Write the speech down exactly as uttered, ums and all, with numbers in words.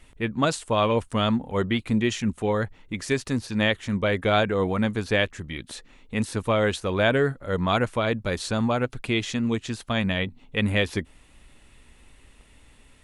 It must follow from or be conditioned for existence and action by God or one of his attributes, insofar as the latter are modified by some modification which is finite and has a